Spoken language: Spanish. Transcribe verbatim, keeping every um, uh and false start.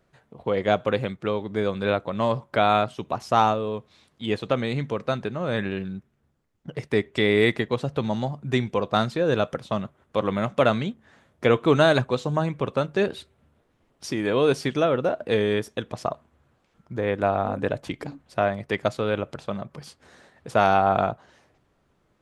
Juega, por ejemplo, de dónde la conozca, su pasado, y eso también es importante, ¿no? El, este, qué, qué cosas tomamos de importancia de la persona. Por lo menos para mí, creo que una de las cosas más importantes, si debo decir la verdad, es el pasado de la, de la chica. O sea, en este caso de la persona, pues. O sea,